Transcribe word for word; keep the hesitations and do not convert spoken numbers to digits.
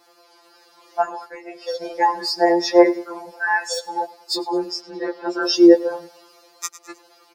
Dann bringe ich die ganze Entschädigung preisgeben zugunsten der Passagiere.